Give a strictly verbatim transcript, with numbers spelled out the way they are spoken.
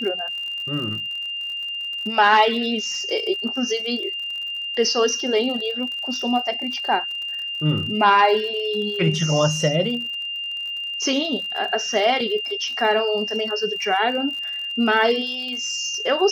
né? Hum. Mas, inclusive, pessoas que leem o livro costumam até criticar. Hum. Mas... Criticam a série? Sim, a, a série, criticaram também House of the Dragon, mas eu